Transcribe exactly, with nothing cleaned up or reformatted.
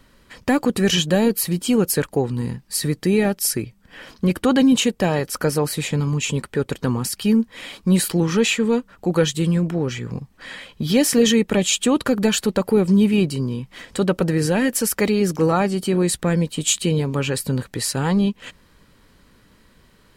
Так утверждают светила церковные, святые отцы. «Никто да не читает, — сказал священномученик Петр Дамаскин, — не служащего к угождению Божьему. Если же и прочтет, когда что такое в неведении, то да подвязается скорее сгладить его из памяти чтения божественных писаний,